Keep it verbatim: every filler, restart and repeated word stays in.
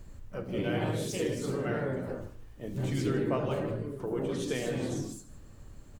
of the United States of America and to the republic for which it stands,